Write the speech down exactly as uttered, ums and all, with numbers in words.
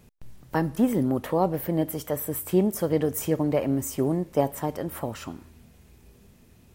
Beim Dieselmotor befindet sich das System zur Reduzierung der Emissionen derzeit in Forschung.